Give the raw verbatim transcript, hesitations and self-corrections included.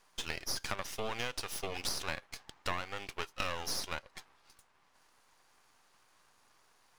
California to form Slick. Diamond with Earl Slick.